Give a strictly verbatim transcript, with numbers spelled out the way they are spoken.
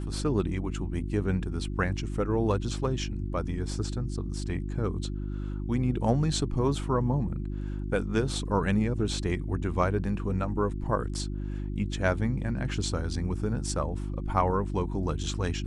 facility which will be given to this branch of federal legislation by the assistance of the state codes, we need only suppose for a moment that this or any other state were divided into a number of parts, each having and exercising within itself a power of local legislation.